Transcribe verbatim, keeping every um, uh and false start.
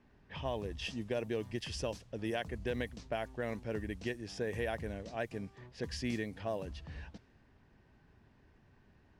college. You've got to be able to get yourself the academic background and pedigree to get you say, hey, I can I can succeed in college.